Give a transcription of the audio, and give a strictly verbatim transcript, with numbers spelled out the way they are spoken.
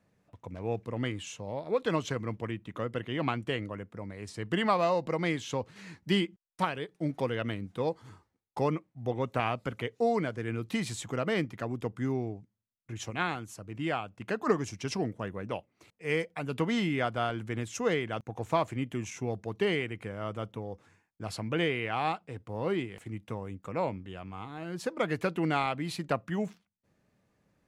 come avevo promesso, a volte non sembra un politico, eh, perché io mantengo le promesse. Prima avevo promesso di fare un collegamento con Bogotà, perché una delle notizie sicuramente che ha avuto più risonanza mediatica è quello che è successo con Juan Guaidó. È andato via dal Venezuela, poco fa ha finito il suo potere che aveva dato l'assemblea e poi è finito in Colombia, ma sembra che è stata una visita più